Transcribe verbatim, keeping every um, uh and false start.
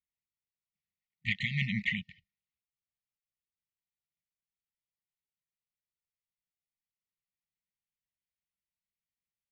Willkommen im Club.